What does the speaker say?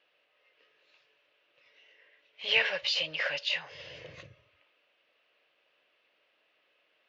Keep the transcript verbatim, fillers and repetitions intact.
Я вообще не хочу.